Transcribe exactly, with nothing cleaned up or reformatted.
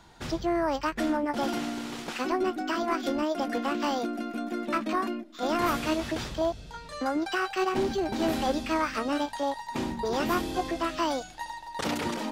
地上を描くものです。過度な期待はしないでください。あと、部屋は明るくして、モニターからにじゅうきゅうペリカは離れて、見上がってください。